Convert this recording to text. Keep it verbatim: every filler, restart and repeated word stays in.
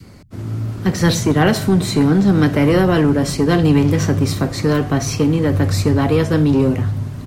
Exercirà les funcions en matèria de valoració del nivell de satisfacció del pacient i detecció d'àrees de millora.